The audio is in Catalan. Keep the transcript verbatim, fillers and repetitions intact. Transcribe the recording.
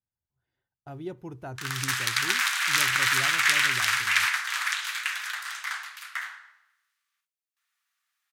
Havia portat un dit als ulls i els retirava ple de llàgrimes.